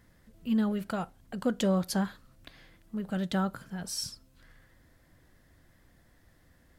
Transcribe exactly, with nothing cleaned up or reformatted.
you know, we've got a good daughter. We've got a dog that's